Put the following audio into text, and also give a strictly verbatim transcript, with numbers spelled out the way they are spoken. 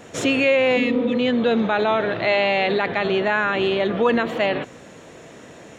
Sigue poniendo en valor eh, la calidad y el buen hacer.